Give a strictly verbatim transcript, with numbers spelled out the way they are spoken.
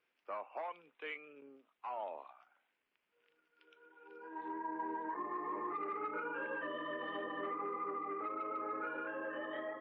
The Haunting Hour.